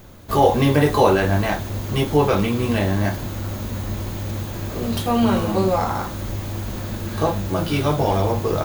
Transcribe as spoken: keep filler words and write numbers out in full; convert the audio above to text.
โกรธนี่ไม่ได้โกรธเลยนะเนี่ยนี่พูดแบบนิ่งๆเลยนะเนี่ยก็เหมือนเบื่อก็เมื่อกี้เขาบอกแล้วว่าเบื่อ